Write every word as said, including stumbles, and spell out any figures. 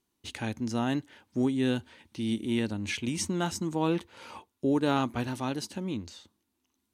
sein, wo ihr die Ehe dann schließen lassen wollt oder bei der Wahl des Termins.